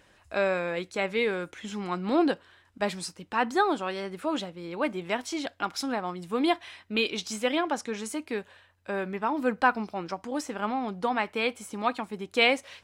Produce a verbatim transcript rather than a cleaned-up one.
euh, et qu'il y avait euh, plus ou moins de monde, bah je me sentais pas bien. Genre il y a des fois où j'avais ouais, des vertiges, l'impression que j'avais envie de vomir, mais je disais rien parce que je sais que euh, mes parents veulent pas comprendre. Genre pour eux c'est vraiment dans ma tête et c'est moi qui en fais des caisses.